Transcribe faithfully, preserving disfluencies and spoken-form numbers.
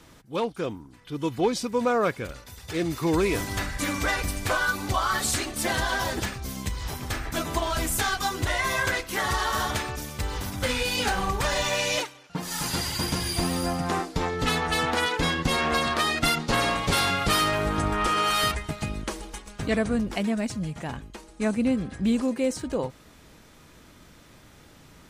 Welcome to the Voice of America in Korean. Direct from Washington, the Voice of America, V O A. 여러분 안녕하십니까? 여기는 미국의 수도